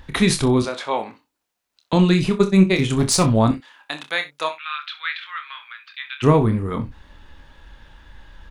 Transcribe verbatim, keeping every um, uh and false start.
Christo was at home. Only he was engaged with someone and begged Dongla to wait for a moment in the drawing room.